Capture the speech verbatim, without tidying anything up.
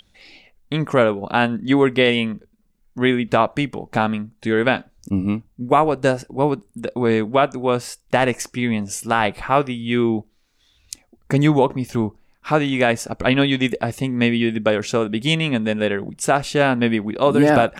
Incredible. And you were getting really top people coming to your event. Mm-hmm. What would that, what would, what was that experience like? How did you, can you walk me through, how did you guys, I know you did, I think maybe you did it by yourself at the beginning and then later with Sasha and maybe with others, yeah. but